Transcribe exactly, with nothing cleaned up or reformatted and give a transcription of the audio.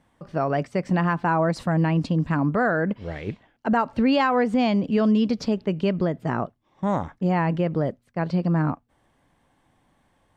though, like six and a half hours for a nineteen pound bird. Right. About three hours in, you'll need to take the giblets out. Huh. Yeah, giblets. Got to take them out.